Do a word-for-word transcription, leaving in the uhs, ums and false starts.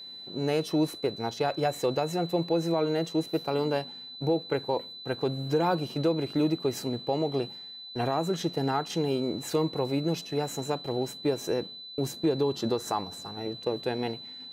neću uspjeti. Znači, ja, ja se odazivam tvom pozivu, ali neću uspjeti, ali onda je Bog preko, preko dragih i dobrih ljudi koji su mi pomogli na različite načine i svojom providnošću ja sam zapravo uspio, se, uspio doći do samostana i to, to je meni